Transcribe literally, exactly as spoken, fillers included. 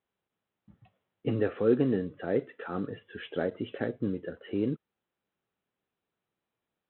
In der folgenden Zeit kam es zu Streitigkeiten mit Athen.